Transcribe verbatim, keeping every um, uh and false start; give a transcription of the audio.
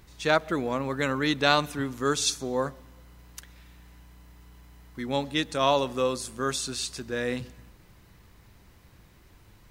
chapter one. We're going to read down through verse four. We won't get to all of those verses today.